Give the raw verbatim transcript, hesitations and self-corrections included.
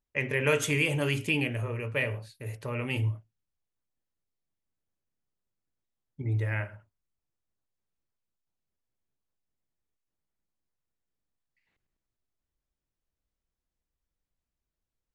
Entre el ocho y diez no distinguen los europeos, es todo lo mismo. Mira,